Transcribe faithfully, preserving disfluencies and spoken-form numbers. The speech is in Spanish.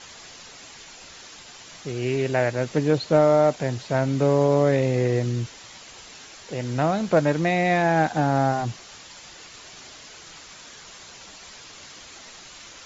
Sí, la verdad pues yo estaba pensando en, en no, en ponerme a, a